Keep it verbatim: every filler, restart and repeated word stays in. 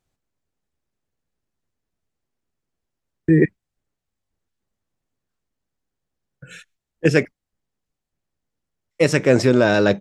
Sí, esa, esa canción la, la